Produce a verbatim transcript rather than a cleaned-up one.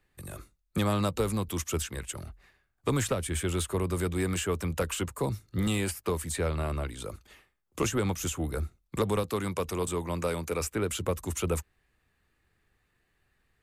Niemal na pewno tuż przed śmiercią. Domyślacie się, że skoro dowiadujemy się o tym tak szybko, nie jest to oficjalna analiza. Prosiłem o przysługę. W laboratorium patolodzy oglądają teraz tyle przypadków przedawki.